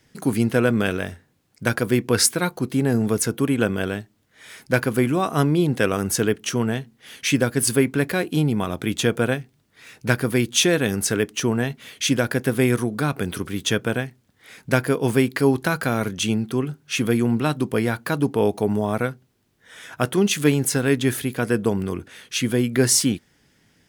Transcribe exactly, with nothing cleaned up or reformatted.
cuvintele mele, dacă vei păstra cu tine învățăturile mele, dacă vei lua aminte la înțelepciune și dacă îți vei pleca inima la pricepere, dacă vei cere înțelepciune și dacă te vei ruga pentru pricepere, dacă o vei căuta ca argintul și vei umbla după ea ca după o comoară, atunci vei înțelege frica de Domnul și vei găsi